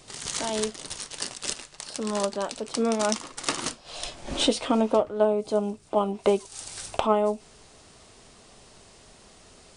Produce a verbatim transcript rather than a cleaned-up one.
save some more of that for tomorrow. It's just kind of got loads on one big pile.